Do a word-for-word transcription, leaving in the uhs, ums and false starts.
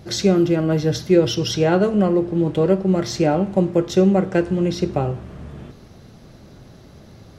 accions i en la gestió associada una locomotora comercial com pot ser un mercat municipal.